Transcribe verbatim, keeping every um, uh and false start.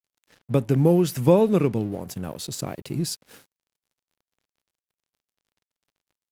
But the most vulnerable ones in our societies